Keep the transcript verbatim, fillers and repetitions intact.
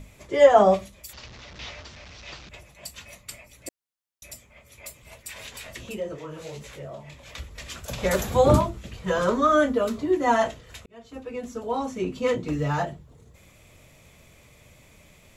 Still. He doesn't want to hold still. Careful. Come on, don't do that. I got you up against the wall, so you can't do that.